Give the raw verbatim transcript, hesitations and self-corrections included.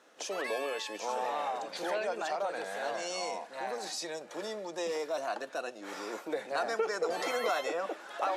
춤을 너무 열심히 추세요. 아, 주원이 아주 잘하네. 아니, 김동석 씨는 본인 무대가 잘 안 됐다는 이유로 네. 남의 무대에 너무 끼는 거 아니에요? 아,